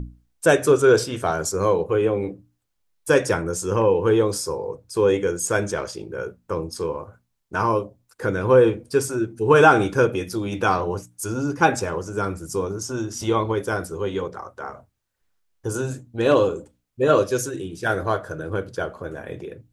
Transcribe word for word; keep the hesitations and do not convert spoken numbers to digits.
在做这个戏法的时候，我会用在讲的时候，我会用手做一个三角形的动作，然后可能会就是不会让你特别注意到，我只是看起来我是这样子做，就是希望会这样子会诱导到，可是没有没有就是影像的话，可能会比较困难一点。